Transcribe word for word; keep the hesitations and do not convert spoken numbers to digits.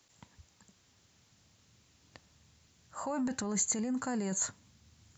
хоббит властелин колец